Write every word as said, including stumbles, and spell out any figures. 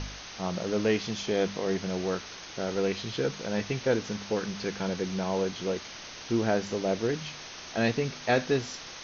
um, a relationship or even a work uh, relationship. And I think that it's important to kind of acknowledge like who has the leverage. And I think at this